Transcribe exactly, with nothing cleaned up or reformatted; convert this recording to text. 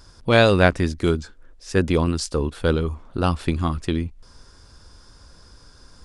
"Well, that is good," said the honest old fellow, laughing heartily.